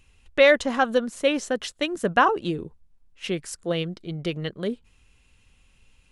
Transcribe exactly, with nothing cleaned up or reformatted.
bear to have them say such things about you!" she exclaimed indignantly.